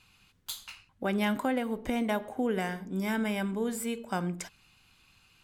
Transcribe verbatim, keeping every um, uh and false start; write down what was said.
Wanyankole hupenda kula nyama ya mbuzi kwa mta.